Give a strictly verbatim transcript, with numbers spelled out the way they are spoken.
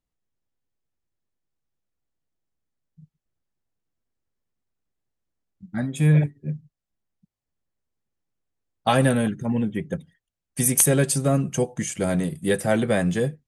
Bence aynen öyle, tam onu diyecektim. Fiziksel açıdan çok güçlü, hani yeterli bence.